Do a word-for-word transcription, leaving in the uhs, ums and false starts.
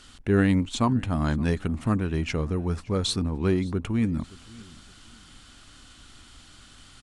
During some time, they confronted each other with less than a league between them.